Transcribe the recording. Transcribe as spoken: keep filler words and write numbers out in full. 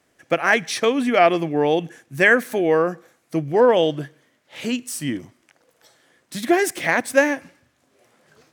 But I chose you out of the world, therefore the world hates you. Did you guys catch that?